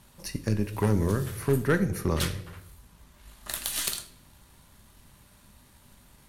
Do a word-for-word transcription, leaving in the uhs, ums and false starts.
He added grammar for Dragonfly.